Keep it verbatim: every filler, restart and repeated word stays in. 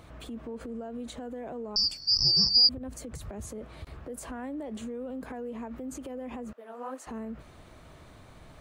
people who love each other a lot, not enough to express it. The time that Drew and Carly have been together has been a long time.